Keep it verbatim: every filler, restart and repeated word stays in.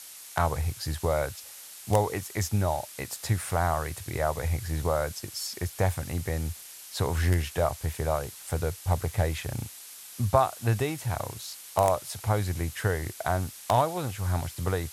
Albert Hicks's words. Well, it's it's not. It's too flowery to be Albert Hicks's words. It's it's definitely been sort of zhuzhed up, if you like, for the publication. But the details are supposedly true, and I wasn't sure how much to believe.